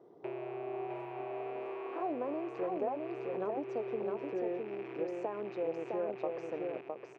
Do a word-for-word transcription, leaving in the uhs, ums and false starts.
Hi, my name's Linda, and I'll be taking you through your sound journey here at Vox Cinema.